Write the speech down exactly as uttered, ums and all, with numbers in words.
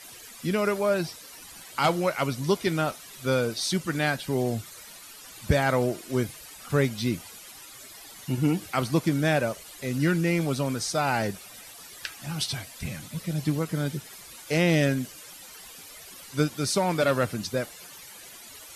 You know what it was? I, w- I was looking up the Supernatural battle with Craig G. Mm-hmm. I was looking that up, and your name was on the side. And I was like, damn, what can I do? What can I do? And the the song that I referenced, that